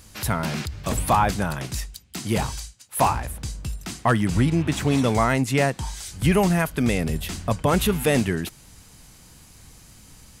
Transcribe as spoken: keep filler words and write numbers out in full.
time of five nines. Yeah, five. Are you reading between the lines yet? You don't have to manage a bunch of vendors